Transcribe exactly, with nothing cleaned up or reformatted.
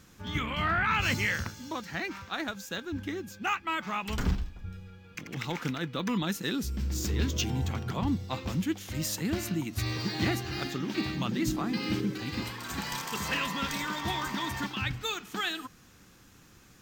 You're out of here! But Hank, I have seven kids. Not my problem. How can I double my sales? Sales Genie dot com. A hundred free sales leads. Yes, absolutely. Monday's fine. Thank you. The Salesman of the Year award goes to my good friend...